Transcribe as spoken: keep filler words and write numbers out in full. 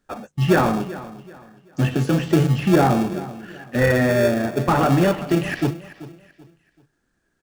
Diálogo. Nós precisamos ter diálogo. É, o parlamento tem discutido